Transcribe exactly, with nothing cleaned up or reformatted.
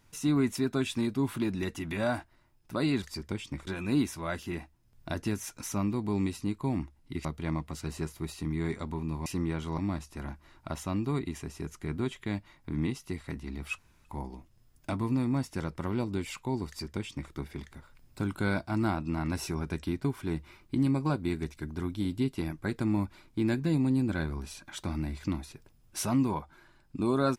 Красивые цветочные туфли для тебя, твоей же цветочных жены и свахи. Отец Сандо был мясником и прямо по соседству с семьей обувного. Семья жила мастера, а Сандо и соседская дочка вместе ходили в школу. Обувной мастер отправлял дочь в школу в цветочных туфельках. Только она одна носила такие туфли и не могла бегать, как другие дети, поэтому иногда ему не нравилось, что она их носит. «Сандо, ну раз